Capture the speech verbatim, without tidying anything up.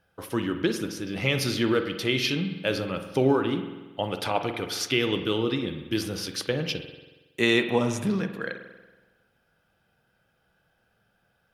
for your business. It enhances your reputation as an authority on the topic of scalability and business expansion. It was deliberate.